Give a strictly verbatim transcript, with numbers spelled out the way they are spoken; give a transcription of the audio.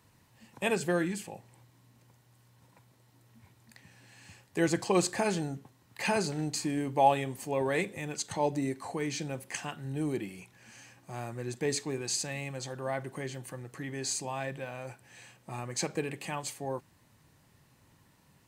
and it's very useful. There's a close cousin, cousin to volume flow rate, and it's called the equation of continuity. Um, it is basically the same as our derived equation from the previous slide, uh, um, except that it accounts for